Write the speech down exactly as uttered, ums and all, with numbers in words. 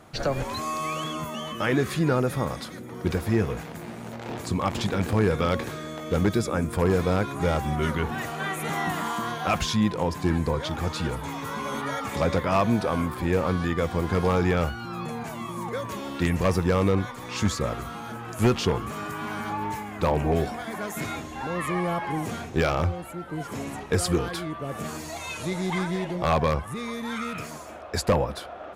Eine finale Fahrt mit der Fähre. Zum Abschied ein Feuerwerk, damit es ein Feuerwerk werden möge. Abschied aus dem deutschen Quartier. Freitagabend am Fähranleger von Cabralha. Den Brasilianern Tschüss sagen. Wird schon. Daumen hoch. Ja, es wird. Aber es dauert.